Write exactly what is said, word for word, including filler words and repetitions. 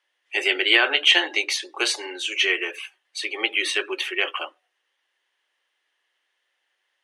Ad imelyaṛ niččan deg iseggasen n zuǧ alaf, segmi d-yusa Butefliqa.